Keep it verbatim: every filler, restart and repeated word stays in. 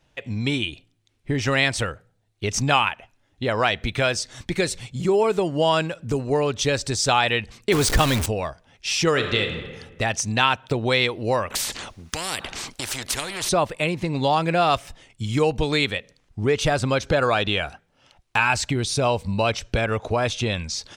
Me. Here's your answer. It's not. Yeah, right. Because because you're the one the world just decided it was coming for. Sure it didn't. That's not the way it works. But if you tell yourself anything long enough, you'll believe it. Rich has a much better idea. Ask yourself much better questions.